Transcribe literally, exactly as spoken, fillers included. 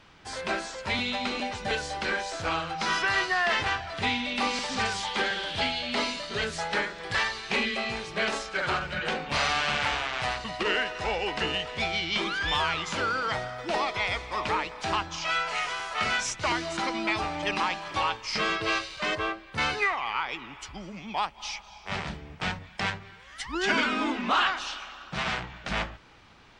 Christmas, he's Mister Sun. Sing it! He's Mister Heath Lister. He's Mister Hundred and One. They call me Heath Miser. Whatever I touch starts to melt in my clutch. I'm too much. Too, too much.